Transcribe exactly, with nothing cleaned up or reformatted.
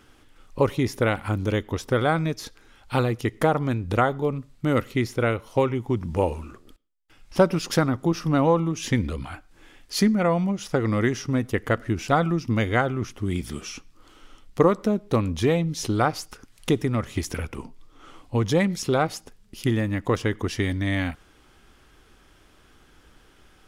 ορχήστρα Αντρέ Κοστελάνετς, αλλά και Carmen Dragon με ορχήστρα Hollywood Bowl. Θα τους ξανακούσουμε όλους σύντομα. Σήμερα όμως θα γνωρίσουμε και κάποιους άλλους μεγάλους του είδους. Πρώτα τον James Last και την ορχήστρα του. Ο James Last, χίλια εννιακόσια είκοσι εννέα